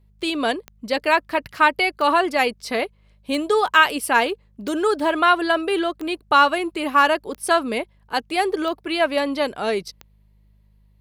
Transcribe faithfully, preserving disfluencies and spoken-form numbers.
तीमन, जकरा खटखाटे कहल जाइत छै, हिन्दू आ ईसाई दुनू धर्मावलम्बी लोकनिक पावनि तिहारक उत्सवमे अत्यन्त लोकप्रिय व्यञ्जन अछि।